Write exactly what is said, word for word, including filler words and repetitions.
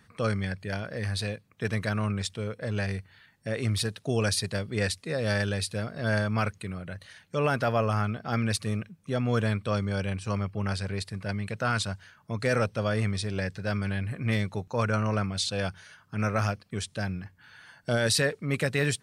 toimijat ja eihän se tietenkään onnistu, ellei ihmiset kuule sitä viestiä ja ellei sitä markkinoida. Jollain tavallahan Amnestyn ja muiden toimijoiden, Suomen Punaisen Ristin tai minkä tahansa, on kerrottava ihmisille, että tämmöinen niin kuin kohde on olemassa ja anna rahat just tänne. Se, mikä tietysti